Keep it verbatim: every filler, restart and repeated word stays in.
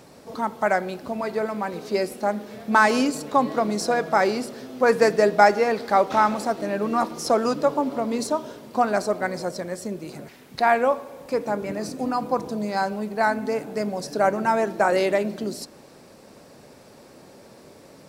Para mí, como ellos lo manifiestan, maíz, compromiso de país, pues desde el Valle del Cauca vamos a tener un absoluto compromiso con las organizaciones indígenas. Claro que también es una oportunidad muy grande de mostrar una verdadera inclusión.